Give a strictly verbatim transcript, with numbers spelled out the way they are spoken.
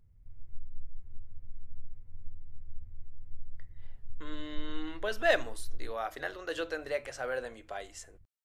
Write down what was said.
Mm, pues vemos. Digo, a final de cuentas yo tendría que saber de mi país.